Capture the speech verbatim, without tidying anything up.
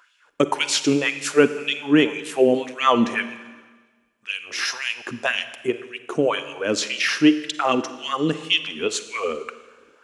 A crystal-threatening ring formed round him, then shrank back in recoil as he shrieked out one hideous word.